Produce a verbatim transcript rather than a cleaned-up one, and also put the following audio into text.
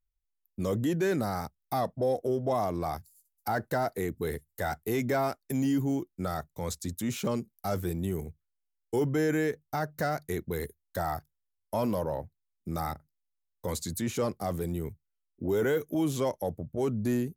Nọgide na-akpọ ụgbọala aka ekpe ka ị gaa n'ihu na Constitution Avenue, obere aka ekpe ka ọ nọrọ na Constitution Avenue, were ụzọ ọpụpụ dị